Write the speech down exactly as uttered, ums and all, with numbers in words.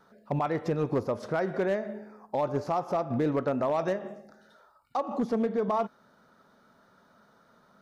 हमारे चैनल को सब्सक्राइब करें और साथ साथ बेल बटन दबा दें। अब कुछ समय के बाद